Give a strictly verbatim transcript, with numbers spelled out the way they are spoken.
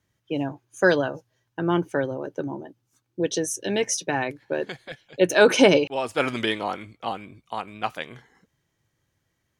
you know, furlough. I'm on furlough at the moment, which is a mixed bag, but it's okay. Well, it's better than being on, on, on nothing.